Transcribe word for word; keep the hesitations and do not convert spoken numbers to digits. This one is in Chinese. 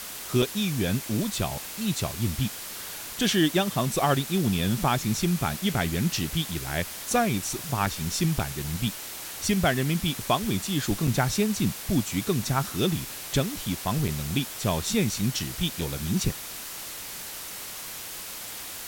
和一元五角一角硬币。这是央行自二零一五年发行新版一百元纸币以来，再一次发行新版人民币。新版人民币防伪技术更加先进，布局更加合理，整体防伪能力较现行纸币有了明显